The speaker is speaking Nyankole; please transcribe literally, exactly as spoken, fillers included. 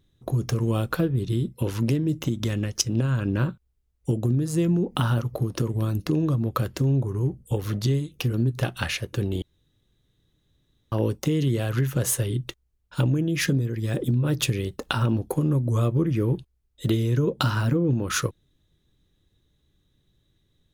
Oruguuto rwa kabiri ovuga emiti igana kinaana ogumizemu aha ruguuto rwa Ntunga mu Katunguru ovuge kilomita ashatu n'ibiri. Aha hoteeri ya Riverside hamwe n'ishomero rya Immaculate aha mukono gwa buryo reero ahari obumosho